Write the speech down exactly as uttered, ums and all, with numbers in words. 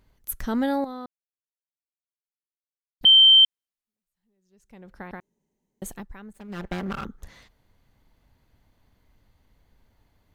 It's coming along. It's just kind of crying. I promise I'm not a bad mom.